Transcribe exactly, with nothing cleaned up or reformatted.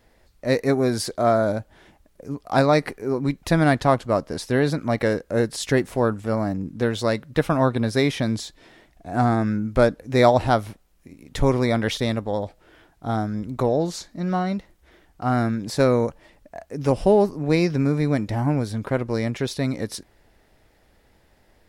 It, it was. Uh, I like. We Tim and I talked about this. There isn't like a, a straightforward villain. There's like different organizations, um, but they all have totally understandable um, goals in mind. Um, so the whole way the movie went down was incredibly interesting. It's